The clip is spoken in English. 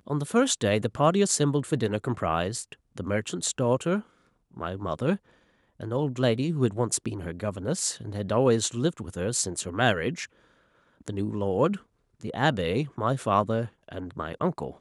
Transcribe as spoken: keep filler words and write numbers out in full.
On the first day, the party assembled for dinner comprised the merchant's daughter, my mother, an old lady who had once been her governess, and had always lived with her since her marriage, the new lord, the abbé, my father, and my uncle.